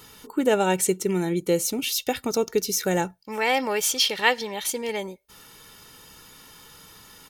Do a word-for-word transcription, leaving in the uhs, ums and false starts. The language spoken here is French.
Beaucoup d'avoir accepté mon invitation. Je suis super contente que tu sois là. Ouais, moi aussi, je suis ravie. Merci Mélanie.